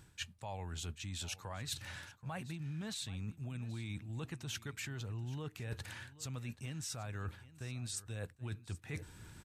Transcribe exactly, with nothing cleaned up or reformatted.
followers of Jesus Christ, might be missing when we look at the Scriptures and look at some of the insider things that would depict